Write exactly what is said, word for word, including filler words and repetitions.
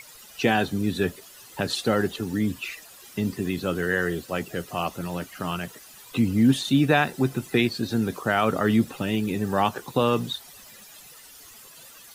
jazz music has started to reach into these other areas like hip hop and electronic. Do you see that with the faces in the crowd? Are you playing in rock clubs?